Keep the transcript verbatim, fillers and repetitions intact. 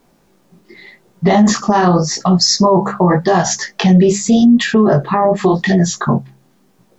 Dense clouds of smoke or dust can be seen through a powerful telescope.